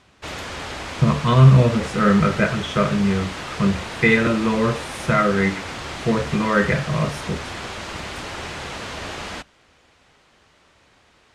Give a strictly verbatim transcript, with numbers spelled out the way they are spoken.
Tá an-áthas orm a bheith anseo inniu chun féile leor samhraidh phortaleoraige a oscailt.